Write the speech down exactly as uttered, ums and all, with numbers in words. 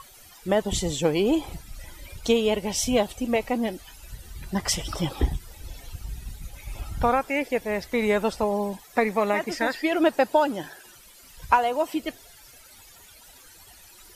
με έδωσε ζωή και η εργασία αυτή με έκανε να ξεχνιέμαι. Τώρα τι έχετε σπίτι εδώ στο περιβολάκι σας? Κάτι το σπίρω με πεπόνια, αλλά εγώ φύτε